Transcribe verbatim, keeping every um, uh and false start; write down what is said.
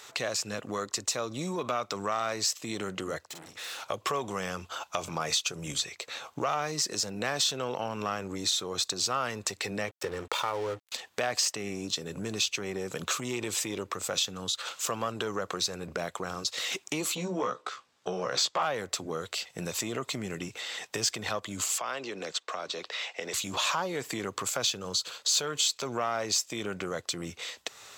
Podcast Network to tell you about the Rise Theater Directory, a program of Maestro Music. Rise is a national online resource designed to connect and empower backstage and administrative and creative theater professionals from underrepresented backgrounds. If you work or aspire to work in the theater community, this can help you find your next project. And if you hire theater professionals, search the Rise Theater Directory